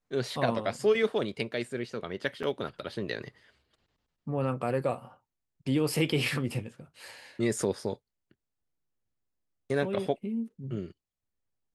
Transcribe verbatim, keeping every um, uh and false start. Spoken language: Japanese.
ロシアとかそういう方に展開する人がめちゃくちゃ多くなったらしいんだよね。もうなんかあれか、美容整形皮膚みたいなやつか。ね、そうそう。で、なんかほ、ういう、うん。